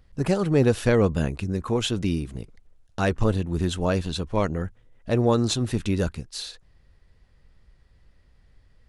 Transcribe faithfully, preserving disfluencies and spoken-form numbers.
The Count made a faro bank in the course of the evening. I punted with his wife as a partner, and won some fifty ducats.